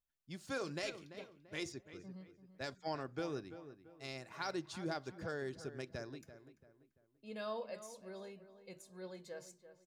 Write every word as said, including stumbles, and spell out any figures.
You feel naked, basically, mm-hmm. that vulnerability. And how did you have the courage to make that leap? You know, it's really, it's really just